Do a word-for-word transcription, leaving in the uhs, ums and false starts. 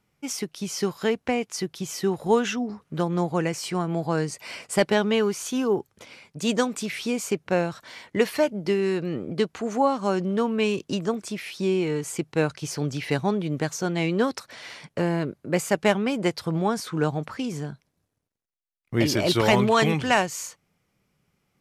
ce qui se répète, ce qui se rejoue dans nos relations amoureuses. Ça permet aussi au, d'identifier ses peurs. Le fait de, de pouvoir nommer, identifier ses peurs qui sont différentes d'une personne à une autre, euh, ben ça permet d'être moins sous leur emprise. Oui, elles, elles prennent moins de place.